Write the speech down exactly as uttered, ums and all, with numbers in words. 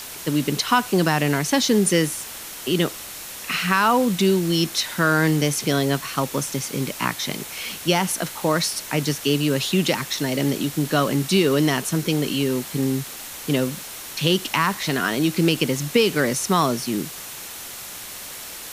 that we've been talking about in our sessions is, you know, how do we turn this feeling of helplessness into action? Yes, of course, I just gave you a huge action item that you can go and do, and that's something that you can, you know, take action on, and you can make it as big or as small as you